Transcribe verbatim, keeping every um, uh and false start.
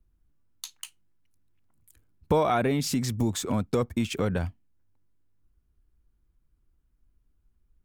Paul arrange six books on top each other.